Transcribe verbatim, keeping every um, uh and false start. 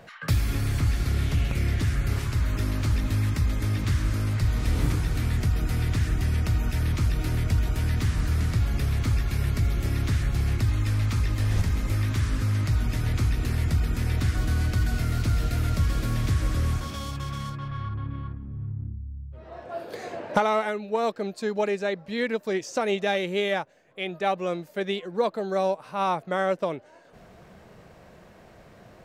Hello and welcome to what is a beautifully sunny day here in Dublin for the Rock and Roll Half Marathon.